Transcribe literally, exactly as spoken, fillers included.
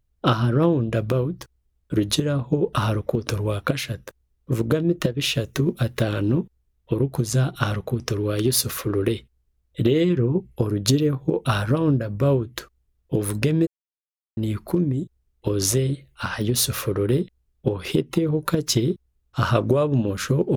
aha roundabout rugiraho aha ruguuto rwa kashatu vuga mita bishatu ataano orukuza aha ruguuto rwa Yusufu Lule. Rero orugireho aha roundabout ovuge mita ikumi oze aha Yusufu Lule oheteho kakye aha gwa bumosho